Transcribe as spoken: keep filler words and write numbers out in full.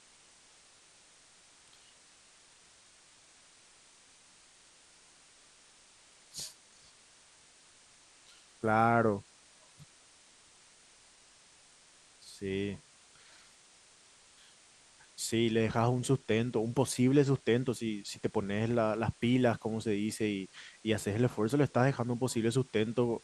Claro, sí. Sí, le dejas un sustento, un posible sustento, si, si te pones la- las pilas, como se dice, y, y haces el esfuerzo, le estás dejando un posible sustento